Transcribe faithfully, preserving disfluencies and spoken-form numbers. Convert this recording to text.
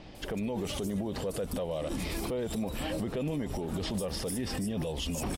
много, что не будет хватать товара. Поэтому в экономику государство лезть не должно.